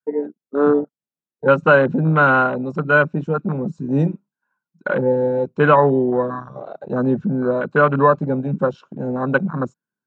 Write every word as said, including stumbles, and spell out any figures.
آه. يا اسطى فيلم الناظر ده فيه شوية ممثلين آه، طلعوا آه، يعني في ال- طلعوا دلوقتي جامدين فشخ، يعني عندك محمد